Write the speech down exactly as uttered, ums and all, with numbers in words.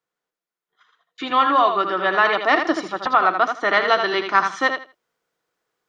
Fino al luogo dove all'aria aperta si faceva la basterella delle casse